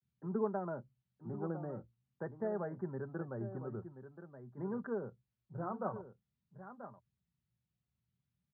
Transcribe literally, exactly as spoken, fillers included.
എന്തുകൊണ്ടാണ് നിങ്ങൾ എന്നെ തെറ്റായ വഴിക്ക് നിരന്തരം നയിക്കുന്നത്? നിങ്ങൾക്ക് ഭ്രാന്താണോ? ഭ്രാന്താണോ?